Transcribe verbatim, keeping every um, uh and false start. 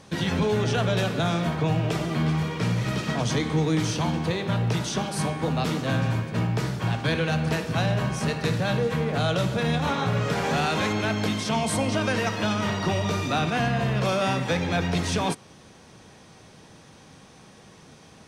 Petit pot, j'avais l'air d'un con. Quand j'ai couru chanter ma petite chanson pour Marinette, la belle la traîtresse était allée à l'opéra. Avec ma petite chanson, j'avais l'air d'un con. Ma mère, avec ma petite chanson.